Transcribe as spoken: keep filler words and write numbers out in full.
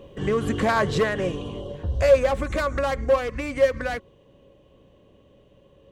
Musical Journey. Hey, African black boy, D J Black.